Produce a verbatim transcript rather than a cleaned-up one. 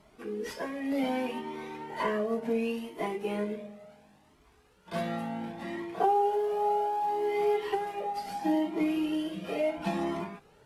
Someday I will breathe again.